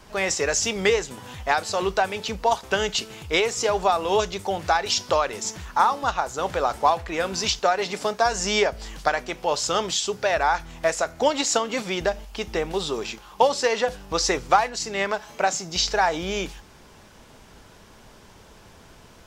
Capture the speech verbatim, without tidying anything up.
Conhecer a si mesmo é absolutamente importante. Esse é o valor de contar histórias. Há uma razão pela qual criamos histórias de fantasia, para que possamos superar essa condição de vida que temos hoje. Ou seja, você vai no cinema para se distrair,